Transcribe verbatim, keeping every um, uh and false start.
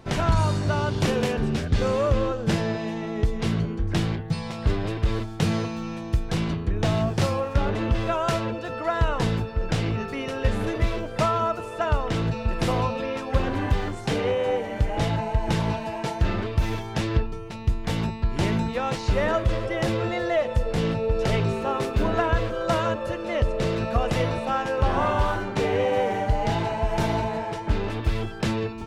Come down till it's too late. We'll all go running underground, and we'll be listening for the sound. It's only Wednesday. In your shelter dimly lit, take some wool and learn to knit, 'cause it's a long